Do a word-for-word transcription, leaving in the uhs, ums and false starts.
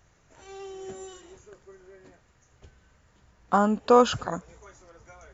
антошка